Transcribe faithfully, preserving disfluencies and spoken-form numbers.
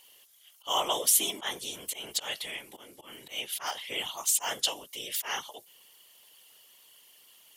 何老師問現正在屯門滿利發勸學生早啲返學